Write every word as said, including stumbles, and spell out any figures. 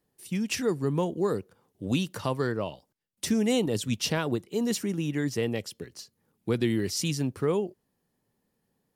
Future of remote work, we cover it all. Tune in as we chat with industry leaders and experts. Whether you're a seasoned pro